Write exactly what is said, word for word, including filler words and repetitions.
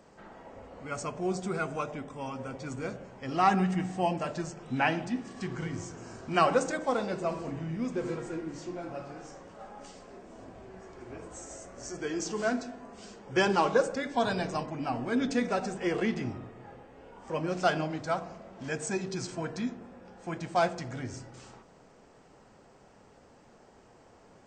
we are supposed to have what we call, that is the, a line which we form that is ninety degrees. Now, let's take for an example, you use the very same instrument that is, this, this is the instrument. Then now, let's take for an example now, when you take that is a reading from your clinometer, let's say it is forty, forty-five degrees.